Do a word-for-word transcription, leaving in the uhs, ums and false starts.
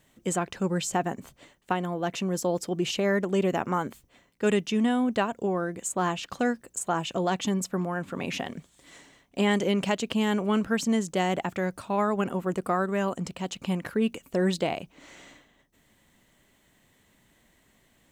is October seventh. Final election results will be shared later that month. Go to juneau.org slash clerk slash elections for more information. And in Ketchikan, one person is dead after a car went over the guardrail into Ketchikan Creek Thursday.